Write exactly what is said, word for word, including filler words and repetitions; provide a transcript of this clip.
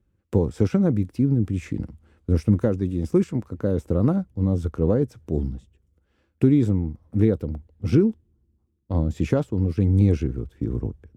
По совершенно объективным причинам. Потому что мы каждый день слышим, какая страна у нас закрывается полностью. Туризм летом жил, а сейчас он уже не живет в Европе.